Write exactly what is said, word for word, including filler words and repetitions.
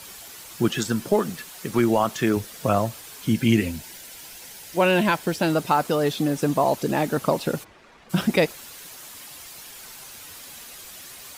which is important if we want to, well, keep eating. One and a half percent of the population is involved in agriculture. Okay.